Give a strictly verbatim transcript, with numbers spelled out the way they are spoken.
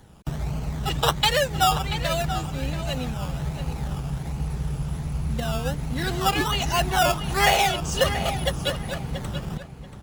I just nobody know what this means anymore. No, you're literally under a bridge.